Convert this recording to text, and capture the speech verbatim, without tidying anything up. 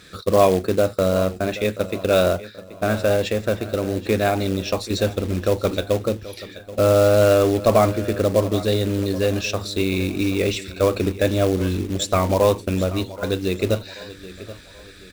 اختراع وكده ف فأنا شايفها فكرة فأنا ف شايفها فكرة ممكنة يعني إن الشخص يسافر من كوكب لكوكب. آآ وطبعًا في فكرة برضه زي إن زي إن الشخص ي يعيش في الكواكب التانية والمستعمرات في المريخ وحاجات زي كده.